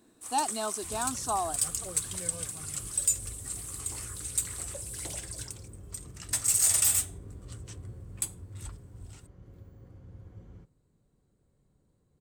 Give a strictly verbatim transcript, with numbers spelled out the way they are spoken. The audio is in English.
That nails it down solid.